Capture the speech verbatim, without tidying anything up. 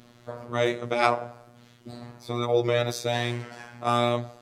right about. So the old man is saying, um,